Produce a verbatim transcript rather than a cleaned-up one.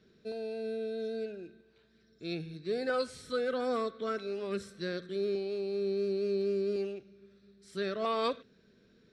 اهدنا الصراط المستقيم صراط